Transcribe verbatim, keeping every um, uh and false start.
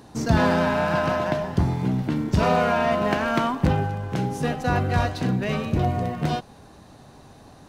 It's alright now, since I've got you, baby.